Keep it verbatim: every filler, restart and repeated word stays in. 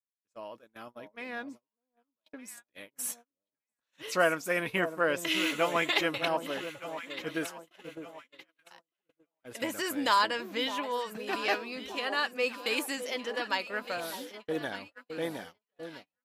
result, and now I'm like, man, Jim stinks. That's right, I'm saying it here first. I don't like Jim Halpert. This, this is not a visual medium. You cannot make faces into the microphone. They know. They know. They know.